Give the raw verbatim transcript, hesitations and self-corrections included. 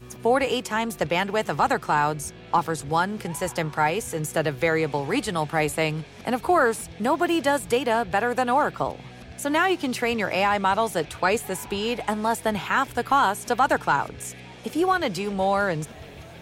four to eight times the bandwidth of other clouds, offers one consistent price instead of variable regional pricing, and of course, nobody does data better than Oracle. So now you can train your A I models at twice the speed and less than half the cost of other clouds. If you want to do more and